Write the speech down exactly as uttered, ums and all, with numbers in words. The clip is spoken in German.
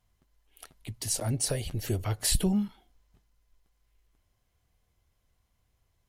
Gibt es Anzeichen für Wachstum?